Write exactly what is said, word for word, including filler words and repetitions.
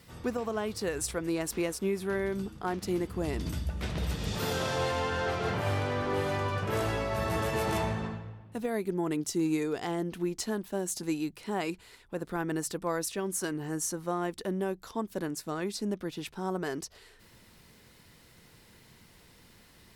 With all the latest from the S B S Newsroom, I'm Tina Quinn. A very good morning to you, and we turn first to the U K, where the Prime Minister Boris Johnson has survived a no-confidence vote in the British Parliament.